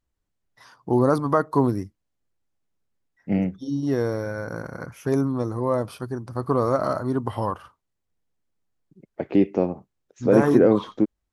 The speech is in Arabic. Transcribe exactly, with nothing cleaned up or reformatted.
وبمناسبة بقى الكوميدي، امم. في آه، فيلم اللي هو مش فاكر انت فاكره ولا لا، أمير البحار. اكيد طبعا، بس بقالي ده كتير قوي هيبقى ما شفتوش.